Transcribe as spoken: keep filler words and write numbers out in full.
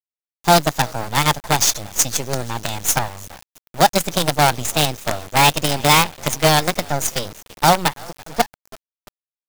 Hold the fuck on, I have a question, since you ruined my damn song. What does the King of R and B stand for? Raggedy and black? Cause girl, look at those feet. Oh my...